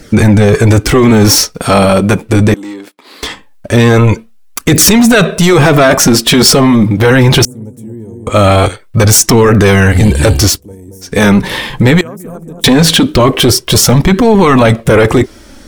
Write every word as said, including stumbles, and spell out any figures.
and the and the trueness uh, that, that they leave. And it seems that you have access to some very interesting material uh, that is stored there in, at this place. And maybe also have the chance to talk to, to some people who are like directly